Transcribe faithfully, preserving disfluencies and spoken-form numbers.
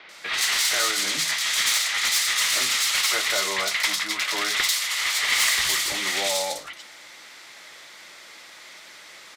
experiment and first I will have to use for it, put it on the wall.